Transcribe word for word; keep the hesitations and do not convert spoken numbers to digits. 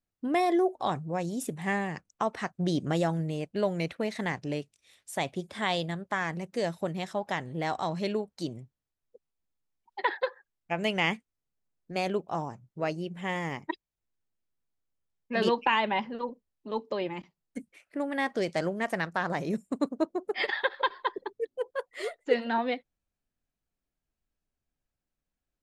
แม่ลูกอ่อนวัยยี่สิบห้าเอาผักบีบมายองเนสลงในถ้วยขนาดเล็กใส่พริกไทยน้ำตาลและเกลือคนให้เข้ากันแล้วเอาให้ลูกกินแป๊บนึงนะแม่ลูกอ่อนวัยยี่สิบห้าแล้วบีบลูกตายไหมลูกลูกตุยไหม ลูกไม่น่าตุยแต่ลูกน่าจะน้ำตาไหลอยู่ ซึ่งน้อง